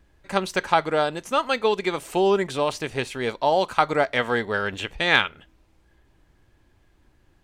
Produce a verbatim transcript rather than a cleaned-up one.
When it comes to Kagura, and it's not my goal to give a full and exhaustive history of all Kagura everywhere in Japan.